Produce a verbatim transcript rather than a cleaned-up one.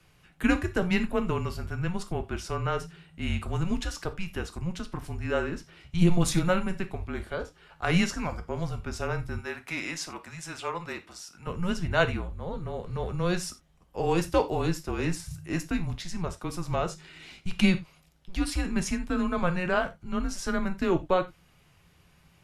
Creo que también cuando nos entendemos como personas eh, como de muchas capitas, con muchas profundidades y emocionalmente complejas, ahí es que donde podemos empezar a entender que eso, lo que dices, Sharon, de, pues, no, no es binario, ¿no? No, no, no es o esto o esto, es esto y muchísimas cosas más, y que yo me sienta de una manera no necesariamente opaca,